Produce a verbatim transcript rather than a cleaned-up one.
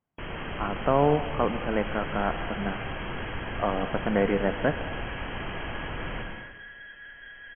Atau kalau misalnya kakak pernah uh, pesan dari Redfast,